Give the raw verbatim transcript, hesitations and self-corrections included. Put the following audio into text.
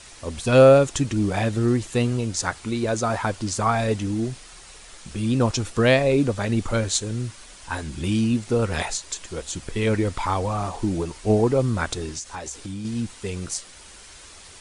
Observe to do everything exactly as I have desired you. Be not afraid of any person, and leave the rest to a superior power who will order matters as he thinks